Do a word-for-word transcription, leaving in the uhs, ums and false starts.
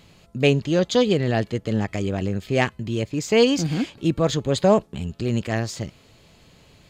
veintiocho y en el Altete en la calle Valencia dieciséis. Uh-huh. Y por supuesto en clínicas